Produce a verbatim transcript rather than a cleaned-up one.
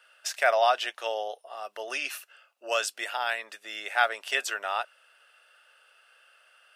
eschatological uh, belief was behind the having kids or not.